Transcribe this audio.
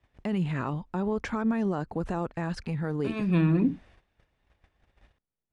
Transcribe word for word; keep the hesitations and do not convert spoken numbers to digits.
Anyhow, I will try my luck without asking her leave. Mm-hmm.